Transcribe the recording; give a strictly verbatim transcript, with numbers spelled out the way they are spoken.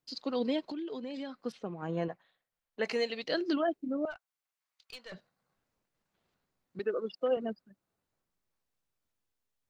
تكون أغنية كل أغنية ليها قصة معينة. لكن اللي بيتقال دلوقتي اللي هو ايه ده، بتبقى مش طايق نفسك.